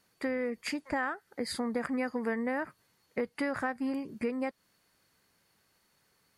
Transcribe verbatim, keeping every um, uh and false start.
De Chita et son dernier gouverneur était Ravil Gunyat.